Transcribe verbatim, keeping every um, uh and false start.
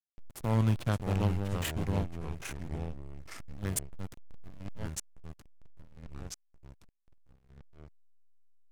خان کربلا و عاشورا